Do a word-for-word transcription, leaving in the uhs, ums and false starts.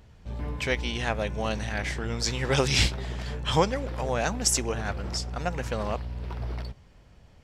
Tricky, you have like one hash rooms in your belly. I wonder. Oh wait, I want to see what happens. I'm not gonna fill them up.